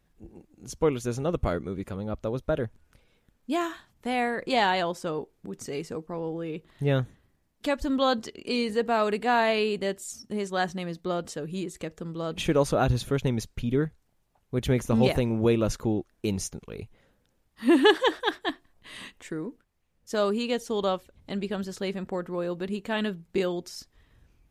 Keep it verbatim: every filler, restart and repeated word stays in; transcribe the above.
spoilers, there's another pirate movie coming up that was better. Yeah, there. Yeah, I also would say so, probably. Yeah. Captain Blood is about a guy that's, his last name is Blood, so he is Captain Blood. Should also add his first name is Peter, which makes the whole yeah. thing way less cool instantly. True. So he gets sold off and becomes a slave in Port Royal, but he kind of builds